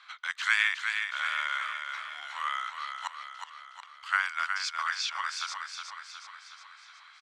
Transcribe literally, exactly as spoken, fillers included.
créé euh, pour euh, après la disparition, la